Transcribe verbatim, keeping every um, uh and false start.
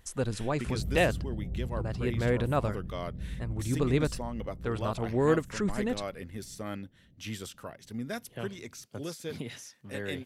that his wife was dead, and that he had married another. God, and would you believe it? There was not a word of truth in it. God and his son, Jesus Christ. I mean, that's pretty explicit. That's, yes, very. And,